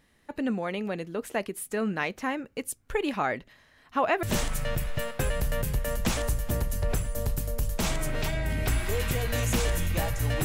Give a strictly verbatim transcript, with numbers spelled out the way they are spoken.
Up in the morning when it looks like it's still nighttime, it's pretty hard. However,